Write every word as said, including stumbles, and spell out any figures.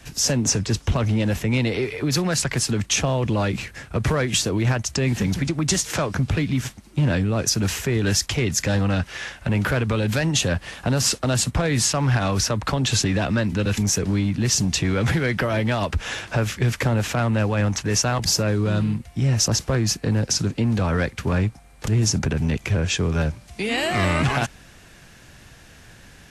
sense of just plugging anything in. It, it was almost like a sort of childlike approach that we had to doing things. We we just felt completely, you know, like sort of fearless kids going on a an incredible adventure. And I, and I suppose somehow subconsciously that meant that the things that we listened to when we were growing up have have kind of found their way onto this album. So um, yes, I suppose in a sort of indirect way, but here's a bit of Nik Kershaw there. Yeah. Uh,